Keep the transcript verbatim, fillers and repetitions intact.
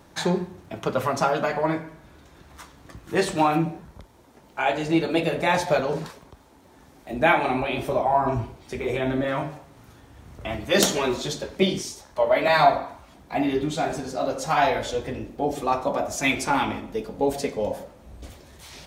axle and put the front tires back on it. This one, I just need to make a gas pedal, and that one I'm waiting for the arm to get here in the mail. And this one's just a beast, but right now I need to do something to this other tire so it can both lock up at the same time and they can both take off.